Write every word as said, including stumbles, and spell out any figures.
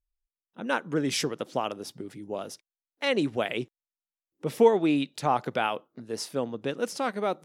I'm not really sure what the plot of this movie was. Anyway, before we talk about this film a bit, let's talk about